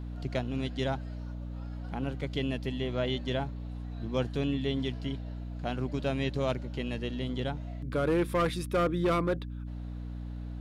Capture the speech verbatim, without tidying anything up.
kan dhume jira kan harka kennatillee baay'ee jira dubartoonni illee jirti kan rukutamee too harka kennatillee jira garee faashistaa Abiy Ahmed